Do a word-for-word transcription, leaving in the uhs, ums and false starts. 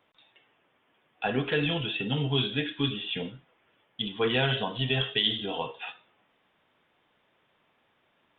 À l'occasion de ses nombreuses expositions, il voyage dans divers pays d'Europe.